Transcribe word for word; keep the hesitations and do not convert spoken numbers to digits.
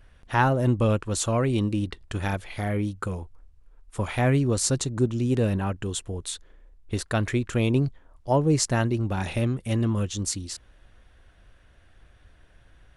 Hal and Bert were sorry indeed to have Harry go, for Harry was such a good leader in outdoor sports, his country training always standing by him in emergencies.